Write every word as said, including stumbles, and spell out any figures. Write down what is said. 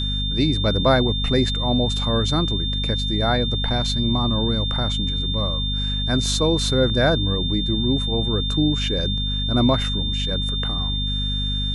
These, by the by, were placed almost horizontally to catch the eye of the passing monorail passengers above, and so served admirably to roof over a tool shed and a mushroom shed for Tom.